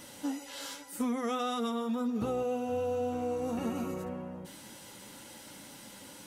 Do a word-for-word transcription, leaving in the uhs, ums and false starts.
from above.